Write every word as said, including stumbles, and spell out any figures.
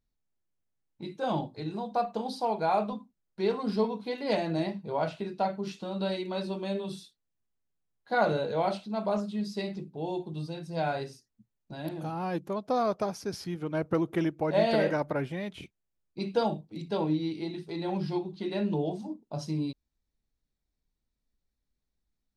Então, ele não tá tão salgado pelo jogo que ele é, né? Eu acho que ele tá custando aí mais ou menos. Cara, eu acho que na base de cento e pouco, duzentos reais, né? Ah, então tá, tá acessível, né? Pelo que ele pode É, entregar pra gente. então, então, e ele, ele é um jogo que ele é novo, assim,